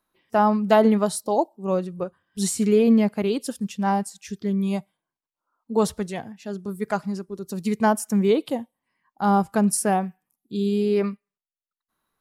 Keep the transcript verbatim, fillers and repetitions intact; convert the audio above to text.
Там Дальний Восток, вроде бы, заселение корейцев начинается чуть ли не, господи, сейчас бы в веках не запутаться, в девятнадцатом веке, а, в конце. И